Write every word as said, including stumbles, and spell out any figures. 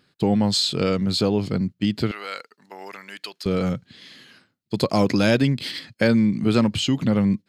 Thomas, uh, mezelf en Pieter, wij behoren nu tot, uh, tot de oud-leiding. En we zijn op zoek naar een